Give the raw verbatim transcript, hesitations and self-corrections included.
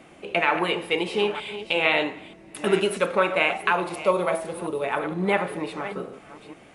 and I wouldn't finish it, and it would get to the point that I would just throw the rest of the food away. I would never finish my food.